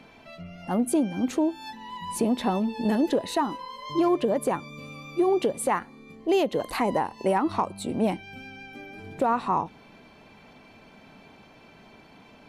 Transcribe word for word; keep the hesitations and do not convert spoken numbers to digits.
能进能出，形成能者上、优者奖、庸者下、劣者汰的良好局面。抓好